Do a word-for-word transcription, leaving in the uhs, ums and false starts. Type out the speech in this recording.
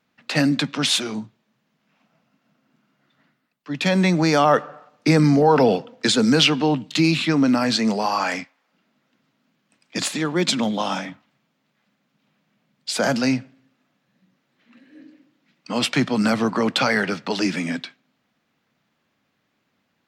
tend to pursue. Pretending we are immortal is a miserable, dehumanizing lie. It's the original lie. Sadly, most people never grow tired of believing it.